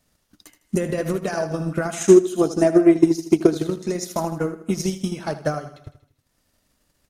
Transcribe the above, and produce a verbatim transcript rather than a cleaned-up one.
Their debut album, Grassroots, was never released because Ruthless founder Eazy-E had died.